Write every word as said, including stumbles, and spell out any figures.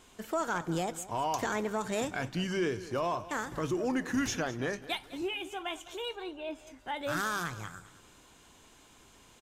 Vorraten jetzt? Ah, für eine Woche? Äh, dieses, ja. ja. Also ohne Kühlschrank, ne? Ja, hier ist so was Klebriges. Warte. Ah, ja.